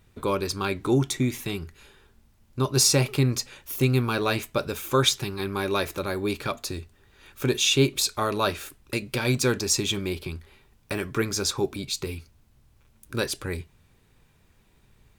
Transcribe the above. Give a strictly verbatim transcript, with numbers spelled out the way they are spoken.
God is my go-to thing. Not the second thing in my life, but the first thing in my life that I wake up to. For it shapes our life, it guides our decision making, and it brings us hope each day. Let's pray.